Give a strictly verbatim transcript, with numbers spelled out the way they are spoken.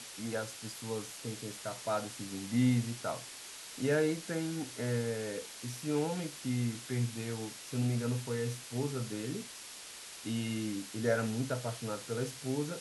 e as pessoas tentem escapar desses zumbis e tal. E aí tem é, esse homem que perdeu, se eu não me engano, foi a esposa dele, e ele era muito apaixonado pela esposa,